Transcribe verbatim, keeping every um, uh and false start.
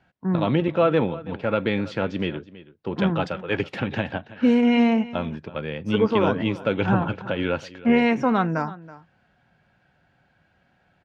なんかアメリカでももうキャラ弁し始める父ちゃん母ちゃんが出てきたみたいな感じとかで、人気のインスタグラマーとかいるらしくて。へえ、そうなんだ。